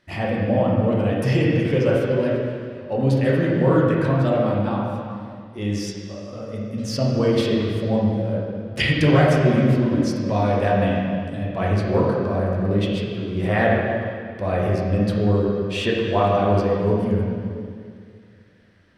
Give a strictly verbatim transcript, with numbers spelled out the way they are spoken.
having one more than I did, because I feel like almost every word that comes out of my mouth is uh, in, in some way, shape, or form uh, directly influenced by that man, and by his work, by the relationship that we had, by his mentorship while I was at Oak Union.